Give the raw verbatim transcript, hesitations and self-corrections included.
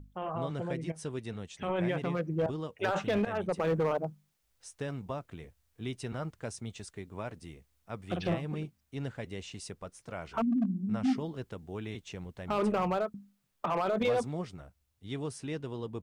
но находиться в одиночной камере было очень утомительно. Стэн Бакли, лейтенант космической гвардии, обвиняемый и находящийся под стражей, нашел это более чем утомительным. Возможно, его следовало бы